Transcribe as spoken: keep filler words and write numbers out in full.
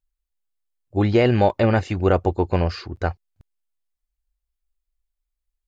Guglielmo è una figura poco conosciuta.